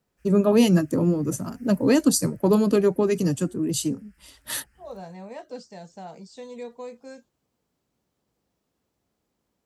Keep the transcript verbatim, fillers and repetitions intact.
自分が親になって思うとさ、なんか親としても子供と旅行できるのはちょっと嬉しいよね。そうだね。親としてはさ、一緒に旅行行く